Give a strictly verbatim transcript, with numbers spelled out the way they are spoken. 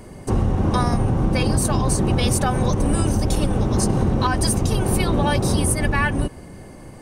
Um, they used to also be based on what the mood of the king was. Uh, does the king feel like he's in a bad mood?